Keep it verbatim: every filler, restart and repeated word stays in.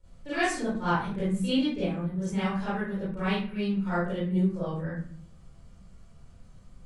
The rest of the plot had been seeded down and was now covered with a bright green carpet of new clover.